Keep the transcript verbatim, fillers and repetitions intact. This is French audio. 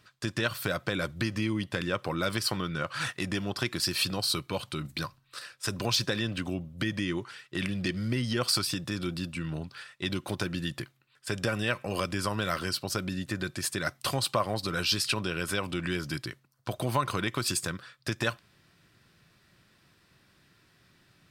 T T R fait appel à B D O Italia pour laver son honneur et démontrer que ses finances se portent bien. Cette branche italienne du groupe B D O est l'une des meilleures sociétés d'audit du monde et de comptabilité. Cette dernière aura désormais la responsabilité d'attester la transparence de la gestion des réserves de l'U S D T. Pour convaincre l'écosystème, T T R